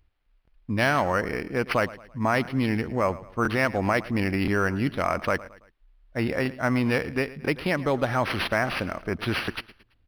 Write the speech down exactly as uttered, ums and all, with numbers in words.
now it's like my community, well, for example, my community here in Utah, it's like, I, I, I mean, they, they, they can't build the houses fast enough. It's just